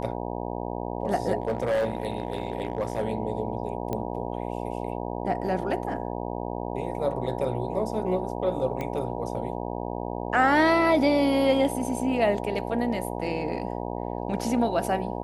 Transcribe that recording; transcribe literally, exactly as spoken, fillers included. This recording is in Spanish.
Por la, si la, se encuentra el, el, el, el wasabi en medio del pulpo. ¿La, la ruleta? Sí, es la ruleta del... No, ¿sabes? ¿No sabes cuál es la ruleta del wasabi? Ah, ya, ya, ya, ya, sí, sí, sí, al que le ponen este... muchísimo wasabi.